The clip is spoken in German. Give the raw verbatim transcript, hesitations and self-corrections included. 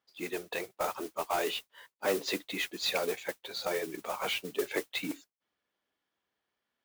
jedem denkbaren Bereich, einzig die Spezialeffekte seien überraschend effektiv.